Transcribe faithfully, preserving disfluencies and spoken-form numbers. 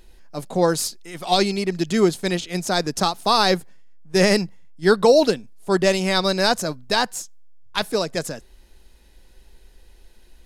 Of course, if all you need him to do is finish inside the top five, then you're golden for Denny Hamlin. And that's a, that's, I feel like that's a